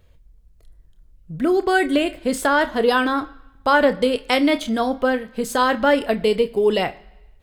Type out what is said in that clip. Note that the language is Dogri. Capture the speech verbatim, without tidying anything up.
Blue bird lake Hisar, Haryana, Bharat दे ऐन्नऐच्च नौ पर हिसार ब्हाई अड्डे दे कोल ऐ।